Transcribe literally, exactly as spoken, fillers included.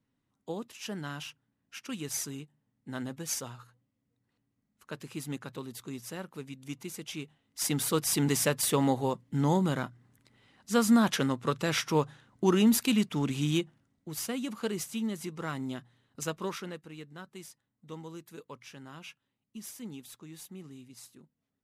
«Отче наш, що єси на небесах». В катехизмі Католицької церкви від дві тисячі сімсот сімдесят сьомого номера зазначено про те, що у римській літургії усе євхаристійне зібрання запрошене приєднатись до молитви «Отче наш» із синівською сміливістю.